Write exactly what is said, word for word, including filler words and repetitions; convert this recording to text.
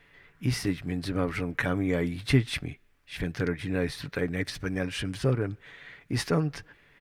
istnieć między małżonkami a ich dziećmi. Święta rodzina jest tutaj najwspanialszym wzorem i stąd